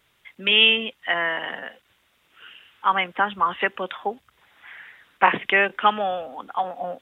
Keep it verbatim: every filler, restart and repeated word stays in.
Mais euh, en même temps, je m'en fais pas trop. Parce que comme on, on,